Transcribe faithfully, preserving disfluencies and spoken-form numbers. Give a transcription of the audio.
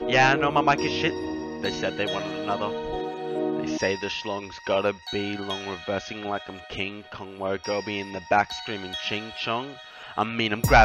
Yeah, no, my mic is shit. They said they wanted another. They say the schlong's gotta be long, reversing like I'm King Kong, where I go be in the back screaming ching chong. I mean, I'm grabbing.